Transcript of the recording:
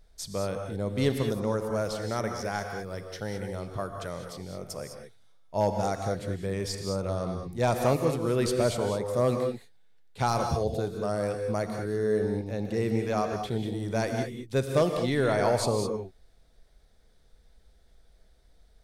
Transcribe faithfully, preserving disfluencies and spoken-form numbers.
But, you know, being from the Northwest, you're not exactly like training on park jumps, you know, it's like all backcountry based. But um, yeah, Thunk was really special. Like Thunk catapulted my my career and, and gave me the opportunity. That the Thunk year, I also